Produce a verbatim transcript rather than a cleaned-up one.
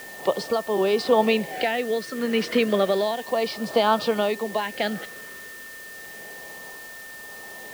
but a slip away. So I mean, Guy Wilson and his team will have a lot of questions to answer now going back in.